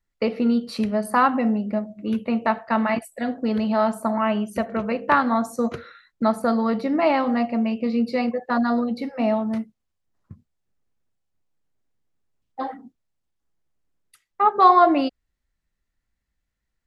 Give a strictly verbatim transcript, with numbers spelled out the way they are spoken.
definitiva, sabe, amiga? E tentar ficar mais tranquila em relação a isso, e aproveitar nosso, nossa lua de mel, né? Que é meio que a gente ainda tá na lua de mel, né? Então, tá bom, amiga.